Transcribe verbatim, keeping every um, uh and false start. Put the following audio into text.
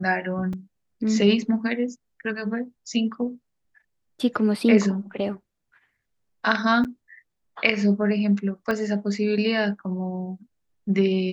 Daron Ujú. seis mujeres, creo que fue, cinco. Sí, como cinco, Eso, creo. ajá, eso, por ejemplo, pues esa posibilidad como